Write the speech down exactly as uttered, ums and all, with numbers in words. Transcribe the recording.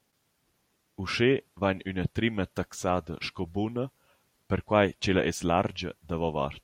Uschè vain üna trimma taxada sco buna perquai ch'ella es largia davovart.